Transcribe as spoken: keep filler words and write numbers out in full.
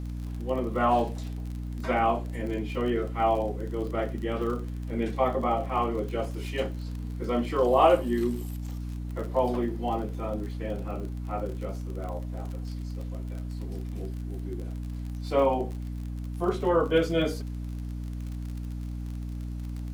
one of the valves out and then show you how it goes back together, and then talk about how to adjust the shims. Because I'm sure a lot of you have probably wanted to understand how to how to adjust the valve tappets and stuff like that. So we'll, we'll, we'll do that. So first order of business,